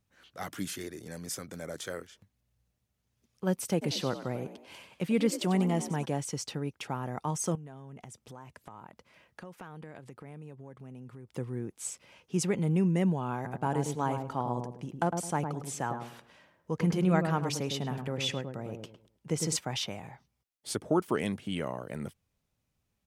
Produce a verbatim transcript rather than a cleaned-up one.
I appreciate it. You know what I mean? Something that I cherish. Let's take a short break. If you're just joining us, my guest is Tariq Trotter, also known as Black Thought, co-founder of the Grammy Award-winning group The Roots. He's written a new memoir about his life called The Upcycled Self. We'll continue our conversation after a short break. This is Fresh Air. Support for N P R and the